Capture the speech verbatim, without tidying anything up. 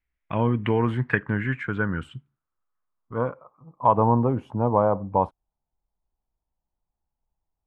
Ama bir doğru düzgün teknolojiyi çözemiyorsun. Ve adamın da üstüne bayağı bir baskı